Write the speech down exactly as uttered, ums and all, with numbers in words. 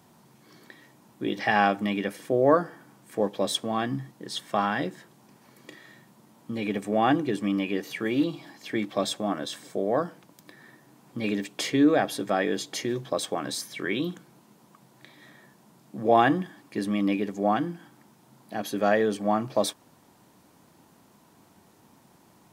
we'd have negative four. four plus one is five. Negative one gives me negative three. three plus one is four. Negative two, absolute value is two, plus one is three. one gives me a negative one. Absolute value is one plus